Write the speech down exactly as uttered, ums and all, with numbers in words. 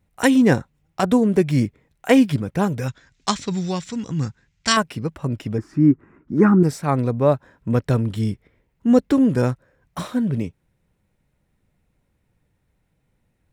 ꯑꯩꯅ ꯑꯗꯣꯝꯗꯒꯤ ꯑꯩꯒꯤ ꯃꯇꯥꯡꯗ ꯑꯐꯕ ꯋꯥꯐꯝ ꯑꯃ ꯇꯥꯈꯤꯕ ꯐꯪꯈꯤꯕꯁꯤ ꯌꯥꯝꯅ ꯁꯥꯡꯂꯕ ꯃꯇꯝꯒꯤ ꯃꯇꯨꯡꯗ ꯑꯍꯥꯟꯕꯅꯤ꯫